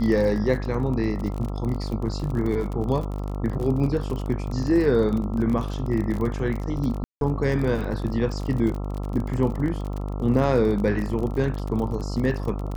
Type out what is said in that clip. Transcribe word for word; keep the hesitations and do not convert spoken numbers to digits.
il y a, il y a clairement des, des compromis qui sont possibles pour moi. Mais pour rebondir sur ce que tu disais, euh, le marché des, des voitures électriques, il tend quand même à se diversifier de, de plus en plus. On a euh, bah, les Européens qui commencent à s'y mettre pour